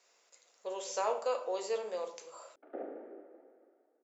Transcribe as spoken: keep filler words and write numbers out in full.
русалка озеро мертвых